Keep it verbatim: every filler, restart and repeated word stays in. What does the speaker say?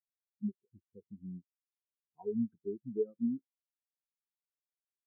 mit entsprechenden Raum geboten werden.